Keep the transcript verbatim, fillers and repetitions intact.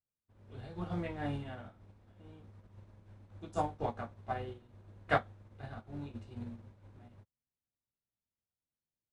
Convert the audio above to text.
หรือให้กูทำยังไงอ่ะให้กูจองตั๋วกลับไปกลับไปหาพวกมึงอีกทีนึง